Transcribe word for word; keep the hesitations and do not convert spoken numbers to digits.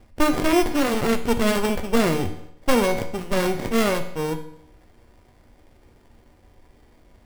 For some time after they went away, Phyllis was very sorrowful.